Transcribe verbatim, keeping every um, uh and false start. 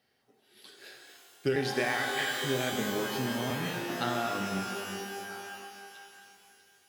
There's that that I've been working on. Um,